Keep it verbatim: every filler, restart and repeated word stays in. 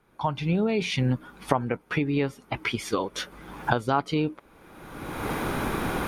Continuation from the previous episode, Hazati